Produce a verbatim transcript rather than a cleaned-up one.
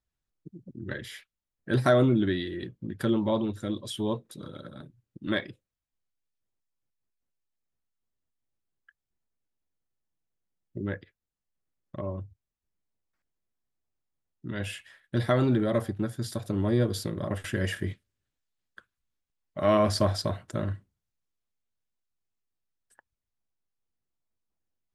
ماشي. إيه الحيوان اللي بي... بيتكلم بعضه من خلال الأصوات آه، مائي؟ مائي. اه. ماشي. إيه الحيوان اللي بيعرف يتنفس تحت المية بس ما بيعرفش يعيش فيه؟ اه، صح صح، تمام.